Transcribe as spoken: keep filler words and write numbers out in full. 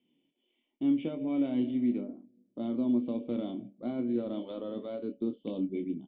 امشب حال عجیبی دارم. فردا مسافرم. بعضیارم قراره بعد دو سال ببینم.